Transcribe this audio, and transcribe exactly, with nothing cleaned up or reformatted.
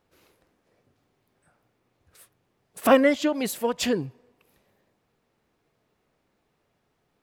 Financial misfortune.